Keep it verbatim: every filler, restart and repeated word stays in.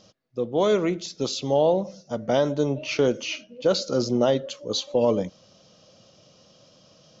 The boy reached the small, abandoned church just as night was falling.